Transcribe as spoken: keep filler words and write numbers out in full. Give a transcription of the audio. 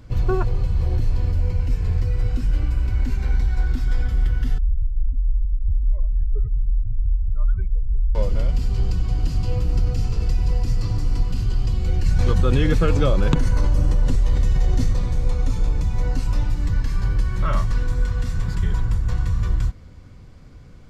Ich glaube, Daniel gefällt es gar nicht.